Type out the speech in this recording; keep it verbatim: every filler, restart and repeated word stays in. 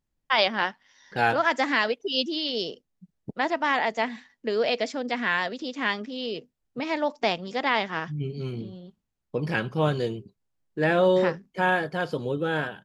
ใช่ค่ะแล้วอาจครับจะหาวิธีที่รัฐบาลอาจจะหรือเอกชนจะหาวิธีทางที่ไม่ให้โลกแตกนี้ก็ได้ค่ะอืมอืมอืมผมถามข้อหนึ่งแล้วค่ะถ้าถ้าสมมุติว่า